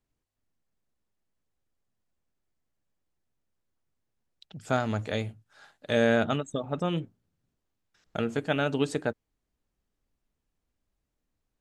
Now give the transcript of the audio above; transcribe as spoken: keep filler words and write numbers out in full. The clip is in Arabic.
فاهمك، ايوه. آه، انا صراحة، انا الفكرة ان انا دروسي كانت